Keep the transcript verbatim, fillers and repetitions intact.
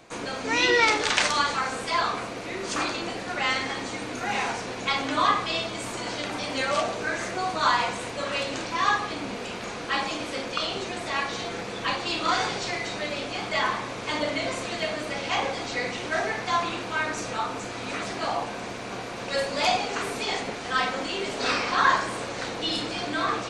The reading of God ourselves through reading the Quran and through prayer, and not make decisions in their own personal lives the way you have been doing. I think it's a dangerous action. I came out of the church where they did that, and the minister that was the head of the church, Herbert W. Armstrong, years ago, was led into sin, and I believe it's because he did not